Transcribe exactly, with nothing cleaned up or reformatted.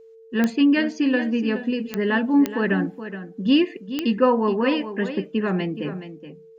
Los singles y los videoclips del álbum fueron "Give" y "Go Away" respectivamente.